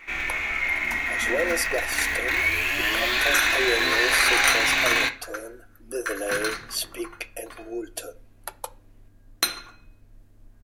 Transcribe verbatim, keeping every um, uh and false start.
As well as Gascon, the contact areas such as Allerton, Beverley, Speke and Woolton.